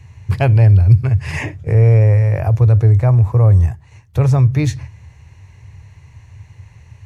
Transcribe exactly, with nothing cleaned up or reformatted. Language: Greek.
κανέναν ε, από τα παιδικά μου χρόνια. Τώρα θα μου πεις,